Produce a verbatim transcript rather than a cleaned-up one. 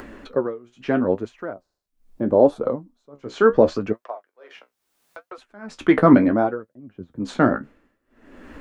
arose general distress, and also such a surplusage of population that it was fast becoming a matter of anxious concern.